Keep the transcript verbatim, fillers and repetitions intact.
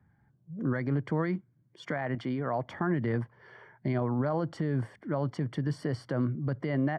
regulatory strategy or alternative, you know, relative relative to the system, but then that